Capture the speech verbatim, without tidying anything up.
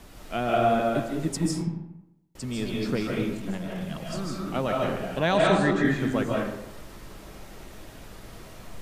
Uh, it's, it's, it's to me is trade than anything else. I like that, and I also agree too because like.